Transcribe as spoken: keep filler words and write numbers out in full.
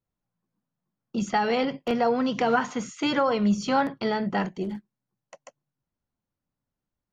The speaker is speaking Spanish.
Isabel es la única base cero emisión en la Antártida.